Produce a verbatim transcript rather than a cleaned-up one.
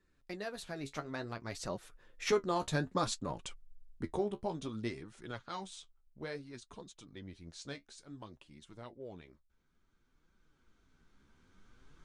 A nervous, highly strung man like myself should not and must not be called upon to live in a house where he is constantly meeting snakes and monkeys without warning.